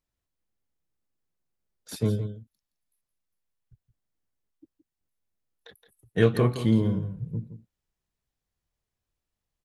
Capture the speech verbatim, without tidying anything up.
Sim, eu tô aqui